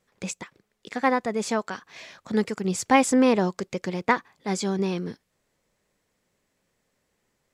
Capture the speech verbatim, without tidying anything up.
でした。いかがだったでしょうか。この曲にスパイスメールを送ってくれたラジオネーム